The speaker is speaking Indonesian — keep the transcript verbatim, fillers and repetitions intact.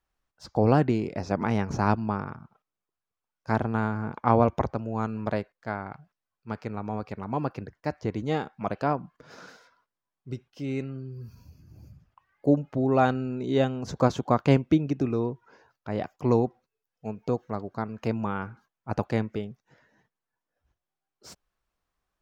sekolah di S M A yang sama. Karena awal pertemuan mereka makin lama makin lama makin dekat, jadinya mereka bikin kumpulan yang suka-suka camping gitu loh, kayak klub untuk melakukan kemah atau camping.